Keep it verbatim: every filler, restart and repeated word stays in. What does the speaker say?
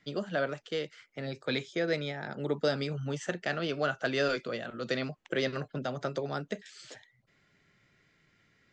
amigos. La verdad es que en el colegio tenía un grupo de amigos muy cercano y bueno, hasta el día de hoy todavía lo tenemos, pero ya no nos juntamos tanto como antes.